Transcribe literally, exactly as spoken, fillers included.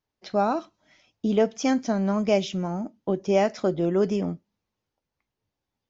Il obtient un engagement au théâtre de l'Odéon.